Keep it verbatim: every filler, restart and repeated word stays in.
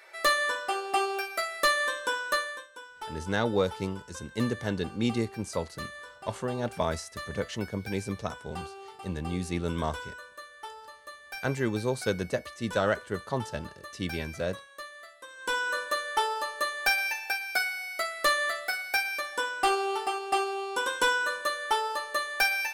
and is now working as an independent media consultant, offering advice to production companies and platforms in the New Zealand market. Andrew was also the Deputy Director of Content at T V N Z.